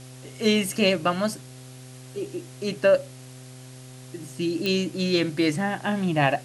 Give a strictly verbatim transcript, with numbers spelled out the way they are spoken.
Es que vamos, y, y, y to- sí, y, y empieza a mirar